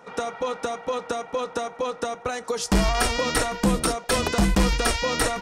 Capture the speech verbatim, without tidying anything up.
Bota, bota, bota, bota, bota pra encostar. Bota, bota, bota, bota, bota.